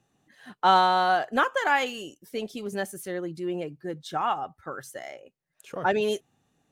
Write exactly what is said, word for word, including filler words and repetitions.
Uh, not that I think he was necessarily doing a good job per se. Sure. I mean,